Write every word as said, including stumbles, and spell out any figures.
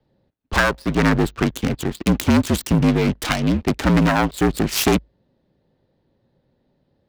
Polyps, again, are those precancers. And cancers can be very tiny. They come in all sorts of shapes.